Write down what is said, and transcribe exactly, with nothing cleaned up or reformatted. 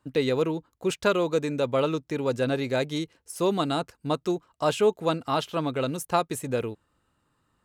ಆಮ್ಟೆಯವರು ಕುಷ್ಠರೋಗದಿಂದ ಬಳಲುತ್ತಿರುವ ಜನರಿಗಾಗಿ ಸೋಮನಾಥ್ ಮತ್ತು ಅಶೋಕ್ವನ್ ಆಶ್ರಮಗಳನ್ನು ಸ್ಥಾಪಿಸಿದರು.